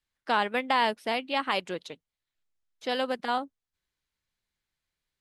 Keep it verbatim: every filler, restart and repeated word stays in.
Carbon dioxide या hydrogen? चलो बताओ।